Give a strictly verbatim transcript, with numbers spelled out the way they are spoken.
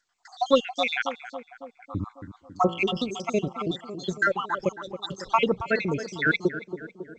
Try to play